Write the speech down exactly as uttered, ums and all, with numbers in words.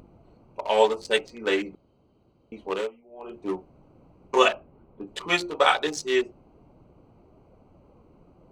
for all the sexy ladies, whatever you want to do. But the twist about this is